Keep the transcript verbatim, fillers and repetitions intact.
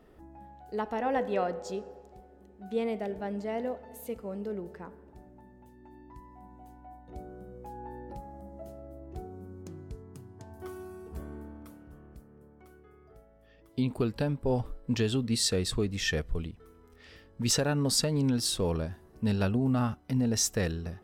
La parola di oggi viene dal Vangelo secondo Luca. In quel tempo Gesù disse ai suoi discepoli: «Vi saranno segni nel sole, nella luna e nelle stelle.